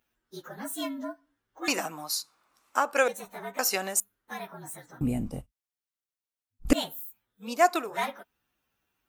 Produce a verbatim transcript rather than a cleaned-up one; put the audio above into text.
Y conociendo, cuidamos. Aprovecha estas vacaciones para conocer tu ambiente. tres. Mira tu lugar.